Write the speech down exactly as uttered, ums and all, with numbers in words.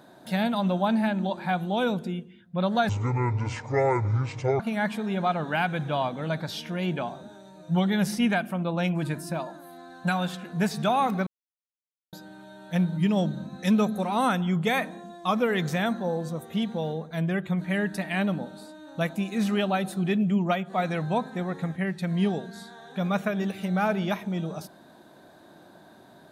can on the one hand lo have loyalty, but Allah is going to describe, he's talking actually about a rabid dog or like a stray dog. We're going to see that from the language itself. Now this dog, that and you know, in the Quran you get other examples of people and they're compared to animals. Like the Israelites who didn't do right by their book, they were compared to mules. كَمَثَلِ الْحِمَارِ يَحْمِلُ